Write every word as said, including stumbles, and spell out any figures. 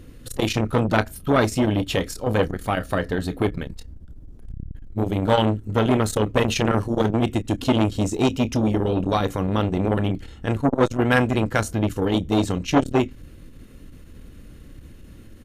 station conducts twice yearly checks of every firefighter's equipment. Moving on, the Limassol pensioner who admitted to killing his eighty-two-year-old wife on Monday morning and who was remanded in custody for eight days on Tuesday